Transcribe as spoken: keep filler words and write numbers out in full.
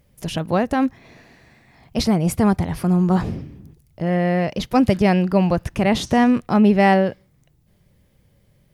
biztosabb voltam, és lenéztem a telefonomba. Ö, és pont egy olyan gombot kerestem, amivel